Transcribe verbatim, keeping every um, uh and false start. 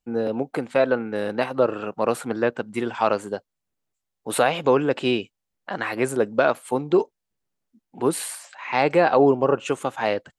ممكن فعلا نحضر مراسم اللي هي تبديل الحرس ده. وصحيح بقول لك ايه، انا حاجز لك بقى في فندق. بص، حاجة اول مرة تشوفها في حياتك.